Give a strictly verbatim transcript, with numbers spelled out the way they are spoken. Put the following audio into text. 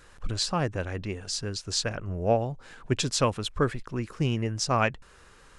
Put aside that idea, says the satin wall, which itself is perfectly clean inside.